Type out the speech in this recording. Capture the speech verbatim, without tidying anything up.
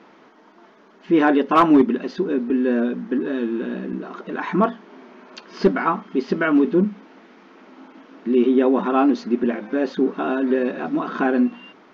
فيها التراموي بالأحمر سبعة في سبع مدن اللي هي وهران وسيدي بن العباس ومؤخرا